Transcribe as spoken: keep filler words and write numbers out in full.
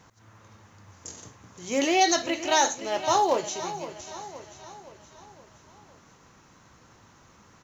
елена прекрасная по очереди